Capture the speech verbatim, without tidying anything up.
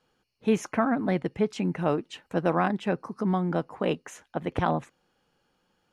He's currently the pitching coach for the Rancho Cucamonga Quakes of the California.